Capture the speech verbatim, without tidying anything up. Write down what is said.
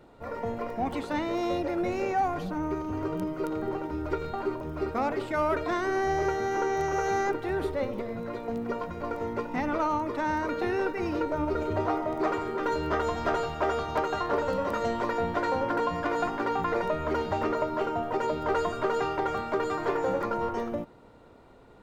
Won't you sing to me your song? Got a short time to stay here and a long time to be gone.